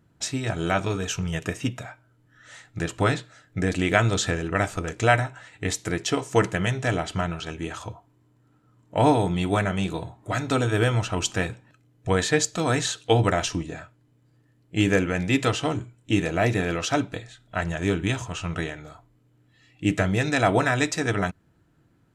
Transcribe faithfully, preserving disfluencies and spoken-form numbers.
sí al lado de su nietecita. Después, desligándose del brazo de Clara, estrechó fuertemente las manos del viejo. «Oh, mi buen amigo, ¿cuánto le debemos a usted? Pues esto es obra suya». «Y del bendito sol y del aire de los Alpes», añadió el viejo sonriendo. «Y también de la buena leche de Blanquita».